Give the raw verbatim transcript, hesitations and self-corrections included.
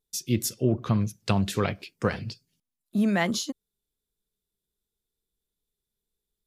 it's all comes down to like brand. You mentioned